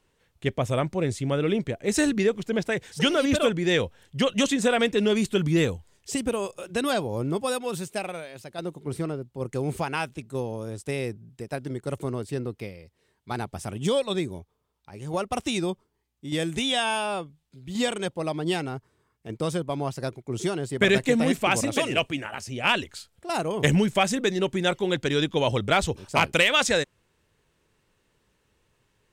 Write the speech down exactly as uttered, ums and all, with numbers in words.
que pasarán por encima del Olimpia. Ese es el video que usted me está... Sí, yo no he visto pero... el video. Yo, yo sinceramente no he visto el video. Sí, pero de nuevo, no podemos estar sacando conclusiones porque un fanático esté detrás del micrófono diciendo que van a pasar. Yo lo digo, hay que jugar el partido y el día viernes por la mañana, entonces vamos a sacar conclusiones. Y pero es que es muy fácil venir a opinar así, Alex. Claro. Es muy fácil venir a opinar con el periódico bajo el brazo. Exacto. Atrévase a...